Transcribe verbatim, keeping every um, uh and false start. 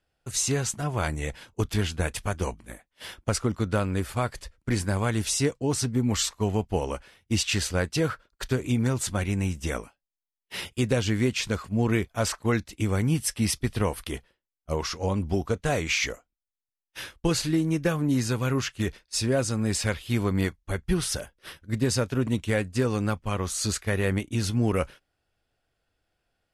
все основания утверждать подобное, поскольку данный факт признавали все особи мужского пола из числа тех, кто имел с Мариной дело. И даже вечно хмурый Аскольд Иваницкий из Петровки, а уж он бука та еще. После недавней заварушки, связанной с архивами Папюса, где сотрудники отдела на пару с сыскарями из Мура